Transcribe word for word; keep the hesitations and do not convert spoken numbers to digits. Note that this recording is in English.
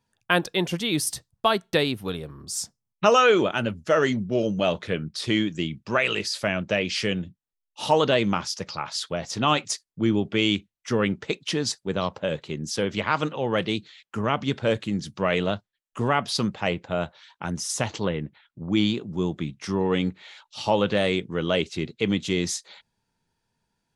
and introduced by Dave Williams. Hello, and a very warm welcome to the Braillists Foundation Holiday Masterclass, where tonight we will be drawing pictures with our Perkins. So if you haven't already, grab your Perkins Brailler, grab some paper and settle in. We will be drawing holiday-related images.